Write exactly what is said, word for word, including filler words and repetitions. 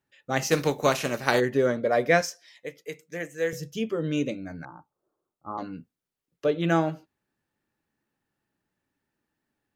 my simple question of how you're doing, but I guess it, it there's there's a deeper meaning than that. Um, but you know,